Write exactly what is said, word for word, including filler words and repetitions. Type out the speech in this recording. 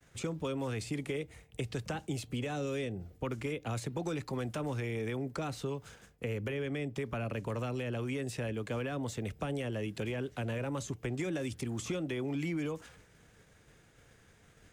Podemos decir que esto está inspirado en, porque hace poco les comentamos de, de un caso, eh, brevemente, para recordarle a la audiencia de lo que hablábamos. En España, la editorial Anagrama suspendió la distribución de un libro